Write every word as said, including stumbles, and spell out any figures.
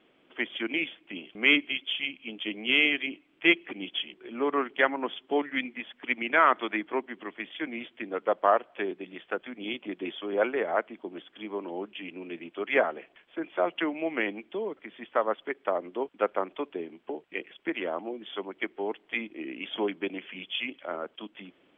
professionisti, medici, ingegneri, tecnici. Loro richiamano spoglio indiscriminato dei propri professionisti da parte degli Stati Uniti e dei suoi alleati, come scrivono oggi in un editoriale. Senz'altro è un momento che si stava aspettando da tanto tempo e speriamo insomma che porti eh, i suoi benefici a tutti